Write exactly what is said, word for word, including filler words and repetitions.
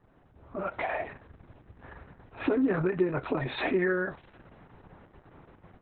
Okay. So yeah, they did a place here.